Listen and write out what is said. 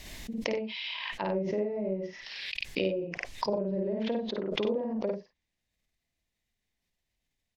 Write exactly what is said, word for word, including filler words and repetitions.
A veces eh, conocer la infraestructura, pues